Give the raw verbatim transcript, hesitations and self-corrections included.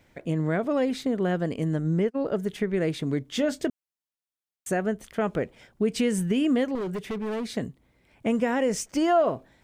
In Revelation eleven, in the middle of the tribulation, we're just about the seventh trumpet, which is the middle of the tribulation. And God is still